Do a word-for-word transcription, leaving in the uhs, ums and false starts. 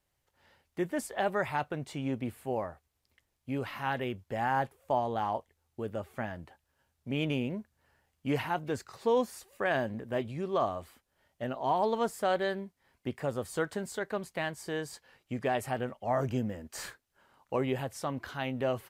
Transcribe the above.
Did this ever happen to you before? You had a bad fallout with a friend, meaning you have this close friend that you love, and all of a sudden, because of certain circumstances, you guys had an argument, or you had some kind of